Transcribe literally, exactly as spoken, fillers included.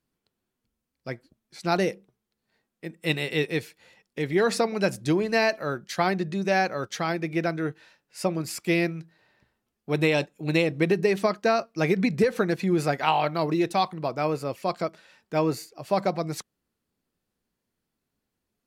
Like, it's not it. And, and if if you're someone that's doing that or trying to do that or trying to get under someone's skin when they when they admitted they fucked up, like, it'd be different if he was like, oh, no, what are you talking about? That was a fuck up. That was a fuck up on the